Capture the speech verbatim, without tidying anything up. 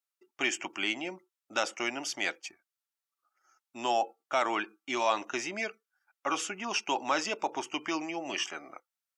преступлением, достойным смерти. Но король Иоанн Казимир рассудил, что Мазепа поступил неумышленно,